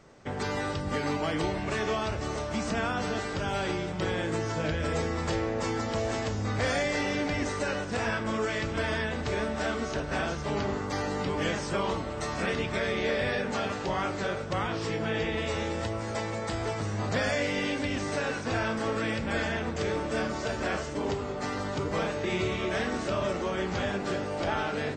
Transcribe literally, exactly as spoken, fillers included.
Jenom mají umredovat, když se zaprají mence. Hej, mister Tambourine Man, cântăm să te ascult. Nu e somn, predică ieri, mă poartă pașii mei. Hei, mister Tambourine Man, cântăm să te ascult. După tine în zor voi merge pe ale